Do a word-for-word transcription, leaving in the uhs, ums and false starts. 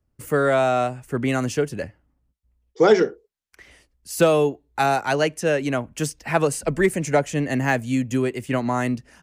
for uh, for being on the show today. Pleasure. So uh, I like to, you know, just have a, a brief introduction and have you do it if you don't mind.